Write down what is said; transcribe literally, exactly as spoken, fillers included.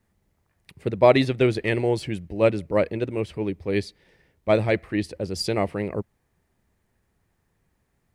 For the bodies of those animals whose blood is brought into the most holy place by the high priest as a sin offering are